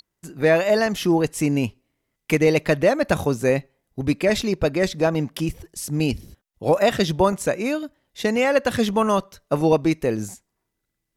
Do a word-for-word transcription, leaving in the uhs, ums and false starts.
והראה להם שהוא רציני. כדי לקדם את החוזה, הוא ביקש להיפגש גם עם כית סמית, רואה חשבון צעיר שניהל את החשבונות עבור הביטלס.